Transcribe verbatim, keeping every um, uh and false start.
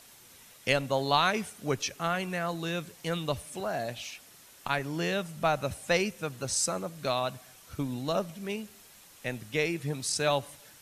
And the life which I now live in the flesh, I live by the faith of the Son of God, who loved me and gave himself